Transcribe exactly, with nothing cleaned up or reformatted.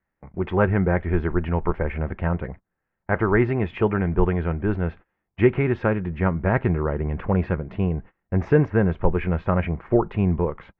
which led him back to his original profession of accounting. After raising his children and building his own business, J K decided to jump back into writing in twenty seventeen, and since then has published an astonishing fourteen books.